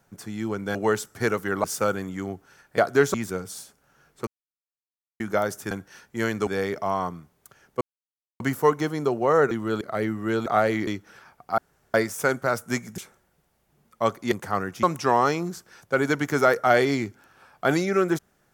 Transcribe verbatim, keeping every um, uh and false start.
to you, and then the worst pit of your life, sudden you, yeah, there's Jesus. So you guys, to you're in the day. Um, but before giving the word, I really, I really, I, I, I sent past the uh, encounter some drawings that I did because I, I, I need you to understand.